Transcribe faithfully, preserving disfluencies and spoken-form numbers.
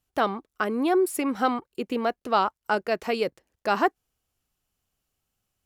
तम् अन्यं सिंहम् इति मत्वा अकथयत् कः